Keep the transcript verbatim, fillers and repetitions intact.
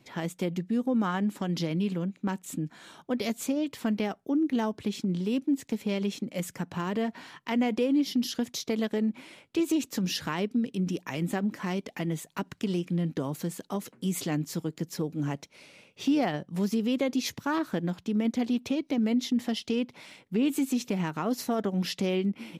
heißt der Debütroman von Jenny Lund Madsen und erzählt von der unglaublichen, lebensgefährlichen Eskapade einer dänischen Schriftstellerin, die sich zum Schreiben in die Einsamkeit eines abgelegenen Dorfes auf Island zurückgezogen hat. Hier, wo sie weder die Sprache noch die Mentalität der Menschen versteht, will sie sich der Herausforderung stellen,